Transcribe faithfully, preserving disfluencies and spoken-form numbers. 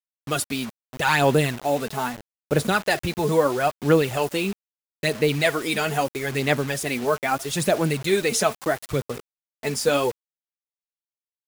must be dialed in all the time. But it's not that people who are re- really healthy, that they never eat unhealthy or they never miss any workouts. It's just that when they do, they self-correct quickly. And so